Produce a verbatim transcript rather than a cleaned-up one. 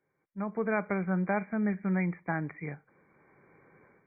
No podrà presentar-se més d'una instància.